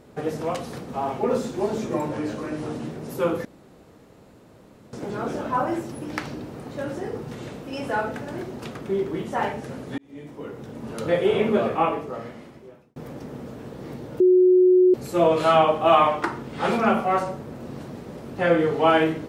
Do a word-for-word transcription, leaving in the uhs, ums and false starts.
Yes, what? Uh, what is what is strong-based framework? So. And also, how is phi chosen? Phi is arbitrary. Phi which size? The input. The input arbitrary. Yeah. So now um, I'm gonna first tell you why